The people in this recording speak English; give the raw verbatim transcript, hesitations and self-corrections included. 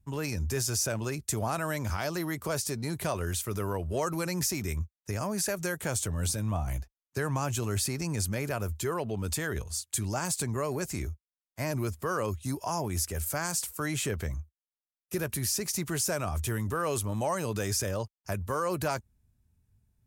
Assembly and disassembly to honoring highly requested new colors for their award-winning seating, they always have their customers in mind. Their modular seating is made out of durable materials to last and grow with you. And with Burrow, you always get fast, free shipping. Get up to sixty percent off during Burrow's Memorial Day sale at burrow dot com.